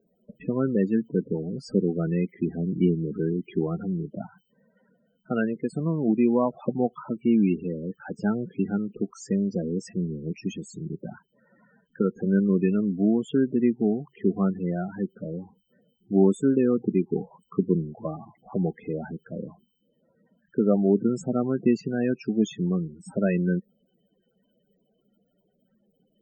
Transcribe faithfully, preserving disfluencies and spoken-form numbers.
평을 맺을 때도 서로 간에 귀한 예물을 교환합니다. 하나님께서는 우리와 화목하기 위해 가장 귀한 독생자의 생명을 주셨습니다. 그렇다면 우리는 무엇을 드리고 교환해야 할까요? 무엇을 내어드리고 그분과 화목해야 할까요? 그가 모든 사람을 대신하여 죽으심은 살아있는